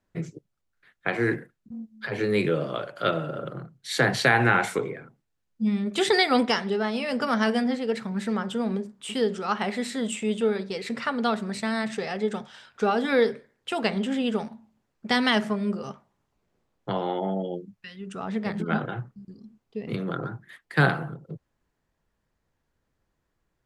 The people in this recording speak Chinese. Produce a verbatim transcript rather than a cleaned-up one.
还是还是那个呃山山呐、水呀、嗯，就是那种感觉吧，因为哥本哈根它是一个城市嘛，就是我们去的主要还是市区，就是也是看不到什么山啊、水啊这种，主要就是就感觉就是一种丹麦风格，哦，对，就主要是感受到，明白了，嗯，对。明白了。看